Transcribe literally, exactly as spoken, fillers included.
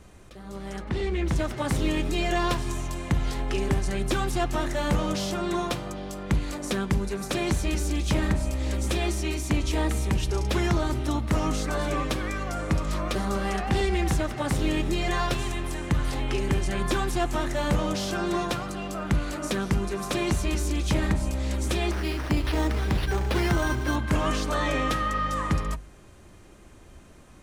Давай обнимемся в последний раз и разойдемся по-хорошему. Забудем здесь и сейчас, здесь и сейчас все, что было, то прошлое. Давай обнимемся в последний раз и разойдемся по-хорошему. Забудем здесь и сейчас, здесь и сейчас, что было, то прошлое.